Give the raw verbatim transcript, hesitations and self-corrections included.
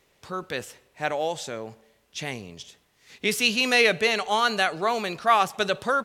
purpose had also changed. You see, he may have been on that Roman cross, but the purpose